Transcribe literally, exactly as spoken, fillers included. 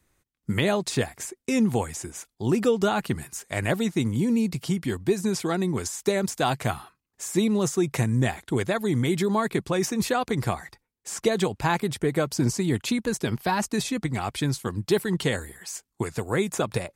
Mail checks, invoices, legal documents, and everything you need to keep your business running with Stamps dot com. Seamlessly connect with every major marketplace and shopping cart. Schedule package pickups and see your cheapest and fastest shipping options from different carriers with rates up to